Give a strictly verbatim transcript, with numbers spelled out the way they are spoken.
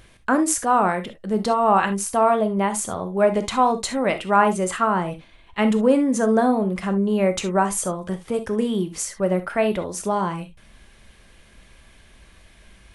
Unscarred, the daw and starling nestle where the tall turret rises high, and winds alone come near to rustle the thick leaves where their cradles lie.